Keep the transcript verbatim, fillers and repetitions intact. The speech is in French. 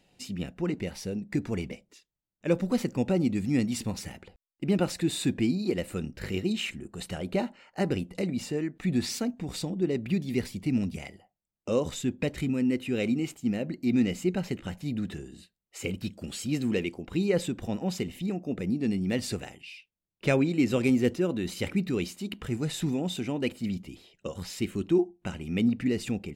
aussi bien pour les personnes que pour les bêtes. Alors pourquoi cette campagne est devenue indispensable ? Eh bien parce que ce pays à la faune très riche, le Costa Rica, abrite à lui seul plus de cinq pour cent de la biodiversité mondiale. Or, ce patrimoine naturel inestimable est menacé par cette pratique douteuse. Celle qui consiste, vous l'avez compris, à se prendre en selfie en compagnie d'un animal sauvage. Car oui, les organisateurs de circuits touristiques prévoient souvent ce genre d'activité. Or, ces photos, par les manipulations qu'elles